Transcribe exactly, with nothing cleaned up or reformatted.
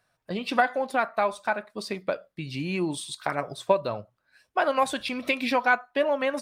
A gente vai contratar os caras que você pediu, os, os caras, os fodão. Mas no nosso time tem que jogar pelo menos